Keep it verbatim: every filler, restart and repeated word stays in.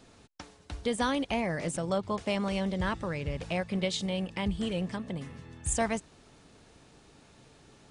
Design Air is a local family-owned and operated air conditioning and heating company. Service